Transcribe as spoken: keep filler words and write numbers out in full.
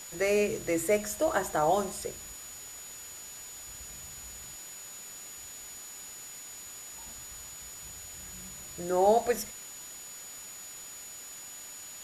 de, de sexto hasta once. No, pues